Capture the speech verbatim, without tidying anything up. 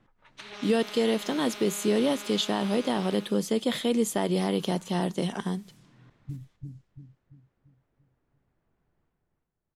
یاد گرفتن از بسیاری از کشورهای در حال توسعه که خیلی سریع حرکت کرده اند.